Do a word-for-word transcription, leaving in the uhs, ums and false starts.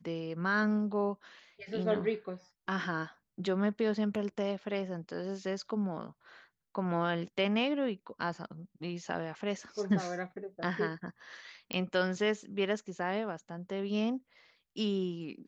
de mango Y esos y son no. ricos. Ajá, yo me pido siempre el té de fresa, entonces es como, como el té negro y, co- ah, sa- y sabe a fresa. Con sabor a fresa, Ajá, sí. ajá. Entonces, vieras que sabe bastante bien y